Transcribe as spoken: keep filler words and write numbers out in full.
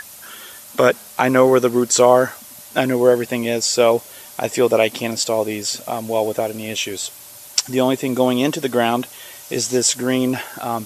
but I know where the roots are. I know where everything is, so I feel that I can install these um, well without any issues. The only thing going into the ground is this green um,